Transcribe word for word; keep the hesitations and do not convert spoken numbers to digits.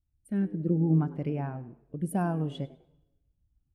psát druhů materiálů od záložek,